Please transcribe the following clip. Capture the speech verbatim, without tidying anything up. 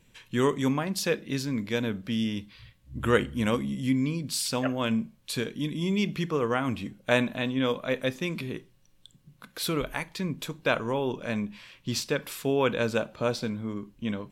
Your your mindset isn't gonna be great. You know, you need someone to, you, you need people around you. And, and you know, I, I think sort of Acton took that role and he stepped forward as that person who, you know,